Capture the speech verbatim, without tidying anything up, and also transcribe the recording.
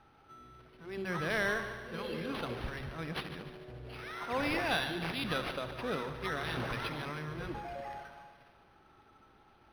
I mean, they're there. They don't use them for anything. Oh, yes they do. Oh yeah, and Z does stuff too. Here, I am pitching. I don't even remember.